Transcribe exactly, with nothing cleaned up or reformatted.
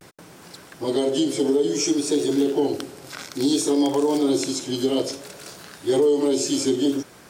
Мы гордимся выдающимся земляком, министром обороны Российской Федерации, героем России Сергеем